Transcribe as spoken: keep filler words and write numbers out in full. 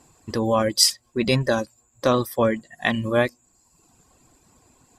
The wards within the Telford and Wreake